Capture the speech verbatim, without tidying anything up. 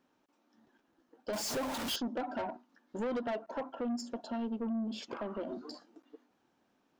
Das Wort Chewbacca wurde bei Cochranes Verteidigung nicht erwähnt.